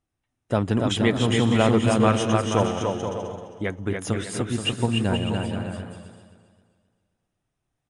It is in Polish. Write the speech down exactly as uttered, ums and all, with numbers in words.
Tamten uśmiechnął się blado i zmarszczył czoło, jakby coś sobie przypominają.